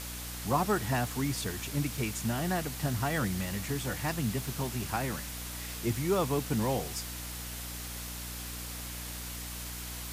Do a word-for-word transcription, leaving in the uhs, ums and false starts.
Robert Half research indicates nine out of ten hiring managers are having difficulty hiring. If you have open roles,